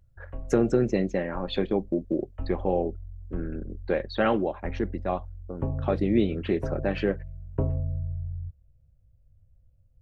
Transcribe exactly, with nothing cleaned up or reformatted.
增增减减，然后修修补补，最后嗯对，虽然我还是比较嗯靠近运营这一侧，但是